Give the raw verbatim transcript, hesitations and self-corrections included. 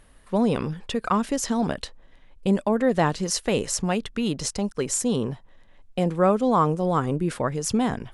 William took off his helmet in order that his face might be distinctly seen, and rode along the line before his men.